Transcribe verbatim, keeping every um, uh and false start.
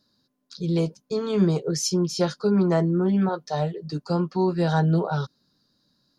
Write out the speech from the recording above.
Il est inhumé au cimetière communal monumental de Campo Verano à Rome.